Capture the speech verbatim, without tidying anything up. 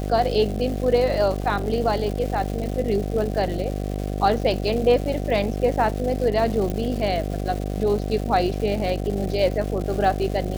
कर एक दिन पूरे फैमिली वाले के साथ में फिर रिचुअल कर ले, और सेकेंड डे फिर फ्रेंड्स के साथ में तेरा जो भी है, मतलब जो उसकी ख्वाहिशें है कि मुझे ऐसे फ़ोटोग्राफी करनी